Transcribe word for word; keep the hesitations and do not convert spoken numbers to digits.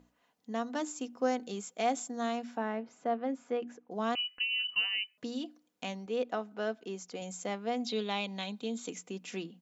Number sequence is S nine five seven six one P and date of birth is twenty-seventh of July nineteen sixty-three.